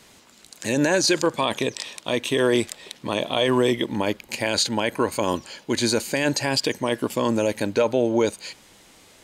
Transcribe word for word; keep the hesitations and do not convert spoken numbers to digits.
And in that zipper pocket, I carry my iRig MicCast microphone, which is a fantastic microphone that I can double with